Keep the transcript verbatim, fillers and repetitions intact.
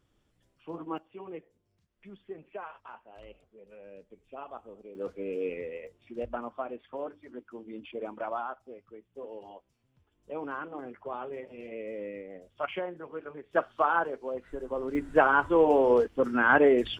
formazione più sensata eh, per, per sabato. Credo che si debbano fare sforzi per convincere Amrabat, e questo è un anno nel quale eh, facendo quello che sa fare può essere valorizzato e tornare su